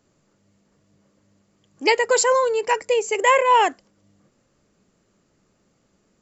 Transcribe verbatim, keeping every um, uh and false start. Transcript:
для такой шалуньи как ты всегда рад